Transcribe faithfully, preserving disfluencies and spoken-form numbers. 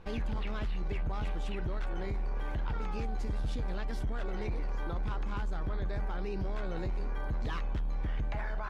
You talking like you big boss, but you a dork, nigga. I be getting to this chicken like a squirt, little nigga. No Popeyes, I run it up, I need more, little nigga. Yeah.